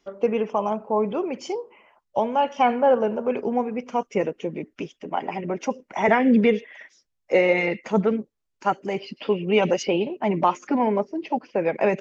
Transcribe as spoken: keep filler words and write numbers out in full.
dörtte biri falan koyduğum için onlar kendi aralarında böyle umami bir tat yaratıyor büyük bir ihtimalle. Hani böyle çok herhangi bir e, tadın tatlı, ekşi, tuzlu ya da şeyin hani baskın olmasını çok seviyorum. Evet,